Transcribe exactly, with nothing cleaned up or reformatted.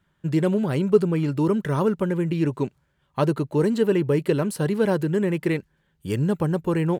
தினமும் ஐம்பது மைல் தூரம் டிராவல் பண்ண வேண்டியிருக்கும், அதுக்கு குறைஞ்ச விலை பைக்கெல்லாம் சரிவராதுன்னு நினைக்கிறேன். என்ன பண்ணப் போறேனோ!